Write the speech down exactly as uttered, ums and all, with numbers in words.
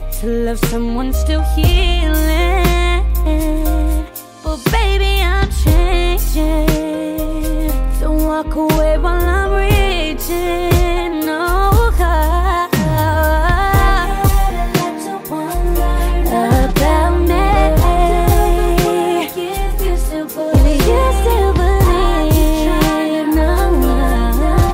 to love someone still healing. But baby, I'm changing. Don't walk away while I'm reaching. No, about me.